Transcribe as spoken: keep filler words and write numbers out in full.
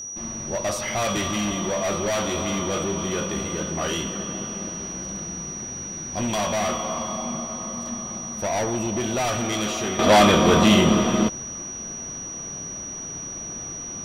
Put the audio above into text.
व अस्हाबिही व अज़वाजिही व ज़ुर्रियतिही अजमाईन। अम्मा बाद फ़अऊज़ु बिल्लाहि मिनश शैतानिर रजीम।